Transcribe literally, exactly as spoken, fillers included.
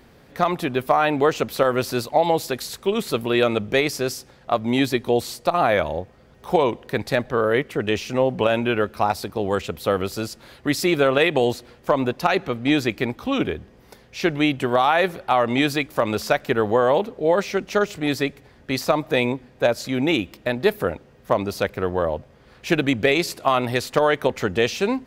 come to define worship services almost exclusively on the basis of musical style. Quote, contemporary, traditional, blended, or classical worship services receive their labels from the type of music included. Should we derive our music from the secular world, or should church music be something that's unique and different from the secular world? Should it be based on historical tradition